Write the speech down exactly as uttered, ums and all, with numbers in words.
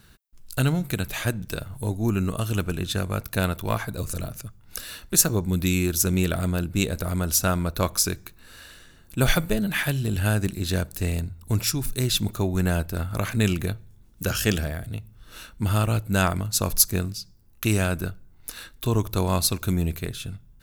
أنا ممكن أتحدى وأقول أنه أغلب الإجابات كانت واحد أو ثلاثة، بسبب مدير، زميل عمل، بيئة عمل سامة توكسيك. لو حبينا نحلل هذه الإجابتين ونشوف إيش مكوناتها، راح نلقى داخلها يعني مهارات ناعمة soft skills، قيادة، طرق تواصل communication.